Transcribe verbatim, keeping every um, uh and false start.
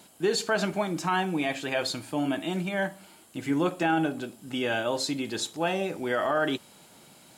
This present point in time, we actually have some filament in here. If you look down at the uh, L C D display, we are already